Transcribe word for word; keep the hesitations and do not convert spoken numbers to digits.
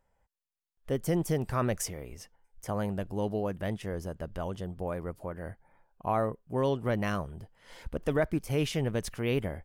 The Tintin comic series, telling the global adventures of the Belgian boy reporter, are world-renowned, but the reputation of its creator